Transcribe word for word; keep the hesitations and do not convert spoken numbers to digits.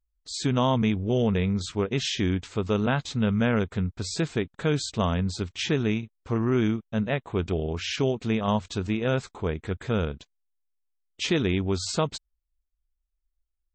Tsunami warnings were issued for the Latin American Pacific coastlines of Chile, Peru, and Ecuador shortly after the earthquake occurred. Chile was sub